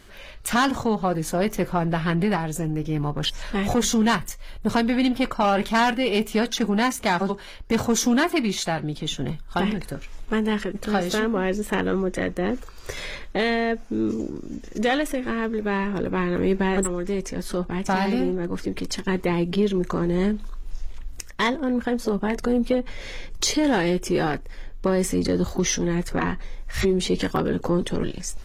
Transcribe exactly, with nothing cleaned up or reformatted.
تلخ و حادثه‌های تکان دهنده در زندگی ما باشه. خشونت، میخوایم ببینیم که کارکرد اعتیاد چگونه است که به خشونت بیشتر میکشونه. خانم دکتر من در خدمتتون هستم. با عرض سلام مجدد. جلسه قبل و حالا برنامه بعد در مورد اعتیاد صحبت کردیم و گفتیم که چقدر درگیر میکنه. الان میخوایم صحبت کنیم که چرا اعتیاد باعث ایجاد خشونت و خیلی میشه که قابل کنترل نیست.